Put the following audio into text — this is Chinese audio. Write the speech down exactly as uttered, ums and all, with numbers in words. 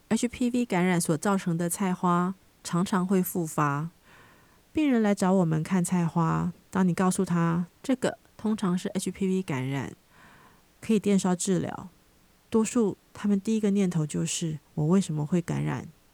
H P V 感染所造成的菜花常常会复发。病人来找我们看菜花，当你告诉他这个通常是 H P V 感染，可以电烧治疗，多数他们第一个念头就是我为什么会感染